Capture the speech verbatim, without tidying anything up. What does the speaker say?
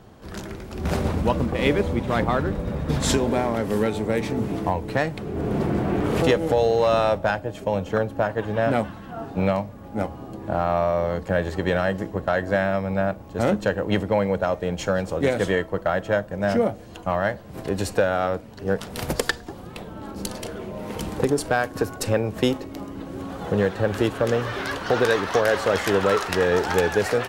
Welcome to Avis. We try harder. Silbao, I have a reservation. Okay. Do you have full uh, package, full insurance package in that? No. No? No. Uh, can I just give you an eye, quick eye exam and that? Just huh? to check it. You're going without the insurance. I'll just yes. give you a quick eye check and that. Sure. All right. You just, uh, here. Take this back to ten feet. When you're at ten feet from me, hold it at your forehead so I see the weight, the, the distance.